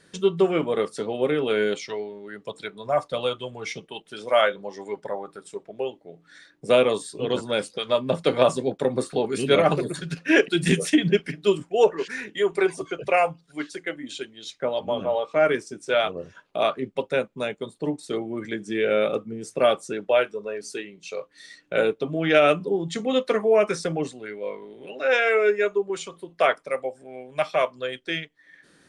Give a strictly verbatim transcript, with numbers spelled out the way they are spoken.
До, до виборів це говорили, що їм потрібна нафта, але я думаю, що тут Ізраїль може виправити цю помилку. Зараз ну, рознести на нафтогазову промисловість ну, Ірану, тоді, тоді ціни підуть вгору. І, в принципі, Трамп цікавіше, ніж Камала Харріс, і ця а, імпотентна конструкція у вигляді адміністрації Байдена і все інше. Е, тому я, ну, чи буде торгуватися, можливо. Але я думаю, що тут так, треба нахабно йти.